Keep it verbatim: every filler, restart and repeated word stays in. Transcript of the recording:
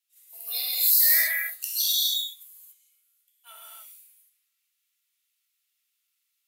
Windsor. Um.